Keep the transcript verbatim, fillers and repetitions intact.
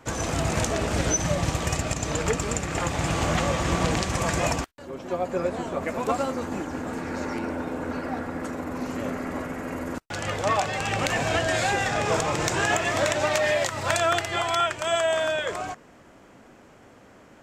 Je te rappellerai ce soir.